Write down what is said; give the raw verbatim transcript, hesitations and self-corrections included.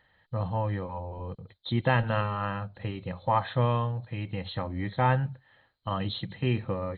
然后有鸡蛋啊，配一点花生，配一点小鱼干啊，一起配合